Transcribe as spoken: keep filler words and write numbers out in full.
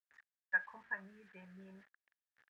la compagnie des mines